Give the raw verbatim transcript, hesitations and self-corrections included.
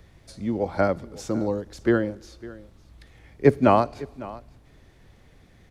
you will have a similar experience. If not,